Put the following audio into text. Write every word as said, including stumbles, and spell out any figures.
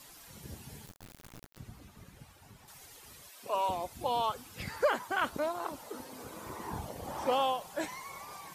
Oh, fuck. So...